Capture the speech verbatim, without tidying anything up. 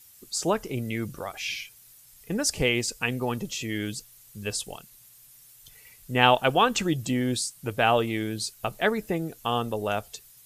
select a new brush. In this case, I'm going to choose this one. Now, I want to reduce the values of everything on the left